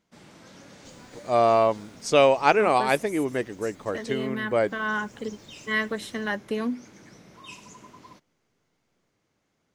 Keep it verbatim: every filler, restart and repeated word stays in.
Um, so I don't हाँ know. I think it बस would make a great चलिए मैं cartoon, but आपका आपके लिए नया क्वेश्चन लाती हूँ